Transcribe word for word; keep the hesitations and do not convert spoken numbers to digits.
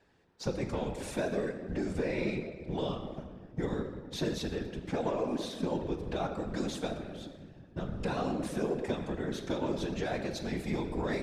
Something called feather duvet lung. You're sensitive to pillows filled with duck or goose feathers. Now, down-filled comforters, pillows, and jackets may feel great